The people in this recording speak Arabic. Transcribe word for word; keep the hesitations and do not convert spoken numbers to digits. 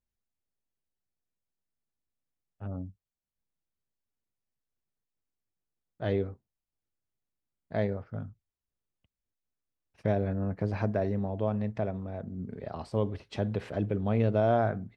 اه. ايوه. ايوه فعلا. فعلا انا كذا حد قال لي موضوع ان انت لما اعصابك بتتشد في قلب الميه ده